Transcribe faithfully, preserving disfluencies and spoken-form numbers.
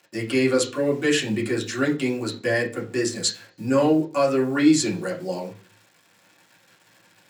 They gave us prohibition because drinking was bad for business. No other reason, Reblong.